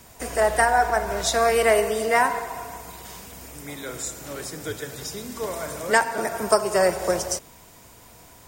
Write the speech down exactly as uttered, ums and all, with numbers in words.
Se trataba cuando yo era edila. ¿mil novecientos ochenta y cinco? No, no, un poquito después.